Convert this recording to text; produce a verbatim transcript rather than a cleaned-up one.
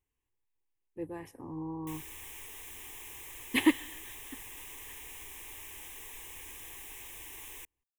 Bebas. Oh.